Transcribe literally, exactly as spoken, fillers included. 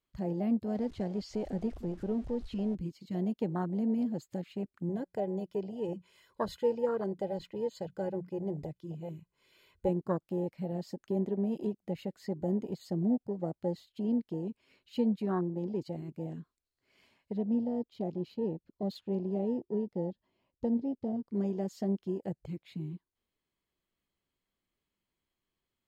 Thailand द्वारा चालीस से अधिक उइगुरों को चीन भेजे जाने के मामले में हस्तक्षेप न करने के लिए ऑस्ट्रेलिया और अंतर्राष्ट्रीय सरकारों की निंदा की है। बैंकॉक के एक हिरासत केंद्र में एक दशक से बंद इस समूह को वापस चीन के शिनजियांग में ले जाया गया। रमीला चालीशेप ऑस्ट्रेलियाई उइगर तंगरी ताक महिला संघ की अध्यक्ष हैं।